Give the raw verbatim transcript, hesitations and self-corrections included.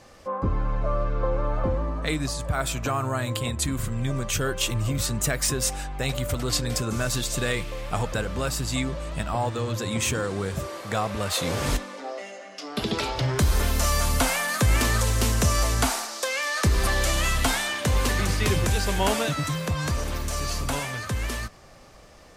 Hey, this is Pastor John Ryan Cantu from Pneuma Church in Houston, Texas. Thank you for listening to the message today. I hope that it blesses you and all those that you share it with. God bless you. Be seated for just a moment. Just a moment.